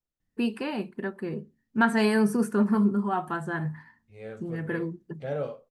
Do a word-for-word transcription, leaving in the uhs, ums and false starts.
Pique, creo que más allá de un susto no, no va a pasar, Y si me después, pi- preguntan. claro,